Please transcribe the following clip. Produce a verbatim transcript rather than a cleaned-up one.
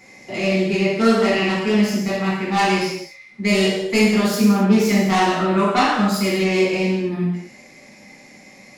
el director de Relaciones Internacionales del Centro Simon Wiesenthal Europa, con sede en